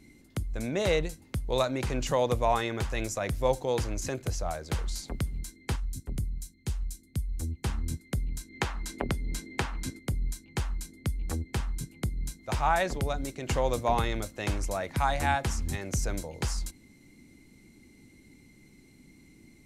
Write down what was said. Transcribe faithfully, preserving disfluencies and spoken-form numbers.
The mid will let me control the volume of things like vocals and synthesizers. The highs will let me control the volume of things like hi-hats and cymbals.